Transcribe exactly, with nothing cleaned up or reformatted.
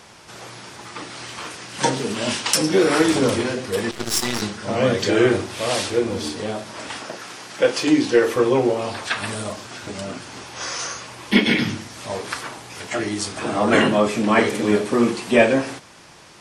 I'm good, man. I'm good. How are you doing? Good. Ready for the season. Oh, I am too. My goodness. Yeah. Got teased there for a little while. I know. Yeah. All the trees. I'll make a motion, Mike, that we approve together.